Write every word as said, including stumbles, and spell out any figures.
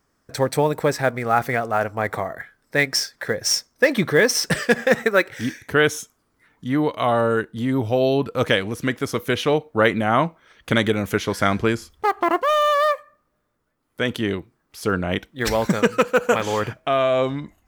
Tortola Quest had me laughing out loud in my car. Thanks, Chris. Thank you, Chris. like you, Chris, you are you hold. Okay, let's make this official right now. Can I get an official sound, please? Thank you, Sir Knight. You're welcome, my lord. Um,